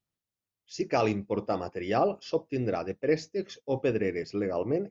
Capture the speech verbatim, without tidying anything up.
Si cal importar material, s'obtindrà de préstecs o pedreres legalment